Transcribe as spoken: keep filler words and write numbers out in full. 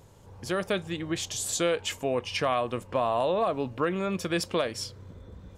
Is there a thread that you wish to search for, child of Baal? I will bring them to this place.